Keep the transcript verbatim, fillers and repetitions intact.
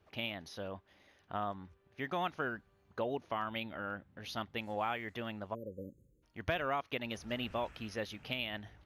can. So um, if you're going for gold farming or, or something while you're doing the vault event, you're better off getting as many vault keys as you can